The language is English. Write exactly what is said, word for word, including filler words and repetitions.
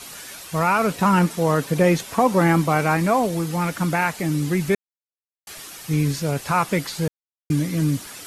We're out of time for today's program, but I know we want to come back and revisit these uh, topics in, in